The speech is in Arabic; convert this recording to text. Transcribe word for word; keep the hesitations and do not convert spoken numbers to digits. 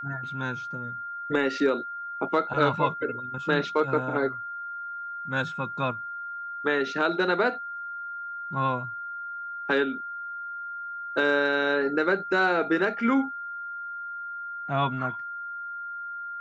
ماشي ماشي تمام. ماشي يلا. أفكر انا هفكر أفكر. بقى ماشي ماشي فكر في حاجة. آه. ماشي فكرت. ماشي، هل ده نبات؟ اه. حلو. آه النبات ده بناكله؟ اه ابنك.